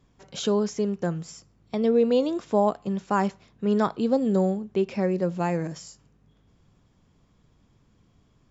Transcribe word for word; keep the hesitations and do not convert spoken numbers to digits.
show symptoms and the remaining four in five may not even know they carry the virus